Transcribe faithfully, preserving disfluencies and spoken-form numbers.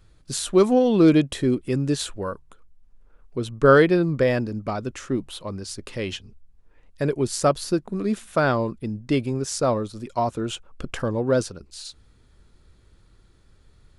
The swivel alluded to in this work was buried and abandoned by the troops on this occasion, and it was subsequently found in digging the cellars of the author's paternal residence.